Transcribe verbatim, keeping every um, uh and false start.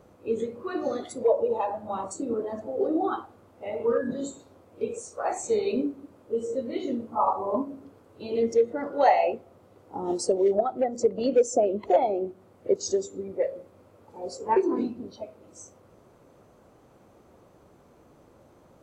is equivalent to what we have in y two, and that's what we want. Okay, we're just expressing this division problem in a different way. Um, so we want them to be the same thing, it's just rewritten. Okay, so that's how you can check these.